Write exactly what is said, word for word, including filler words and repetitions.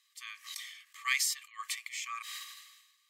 to price it or take a shot at it.